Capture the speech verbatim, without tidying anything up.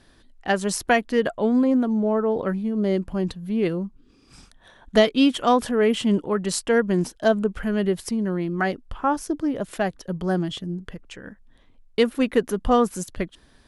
as respected only in the mortal or human point of view, that each alteration or disturbance of the primitive scenery might possibly affect a blemish in the picture. If we could suppose this picture